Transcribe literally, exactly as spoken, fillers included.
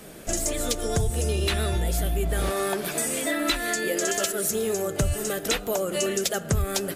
Preciso tua opinião nessa vida anda. E eu não tô sozinho, eu tô com minha tropa, orgulho da banda.